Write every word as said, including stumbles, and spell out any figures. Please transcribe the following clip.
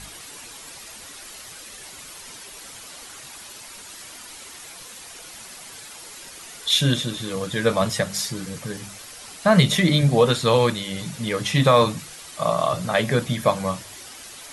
是是是，我觉得蛮想试的。对，那你去英国的时候，你你有去到呃哪一个地方吗？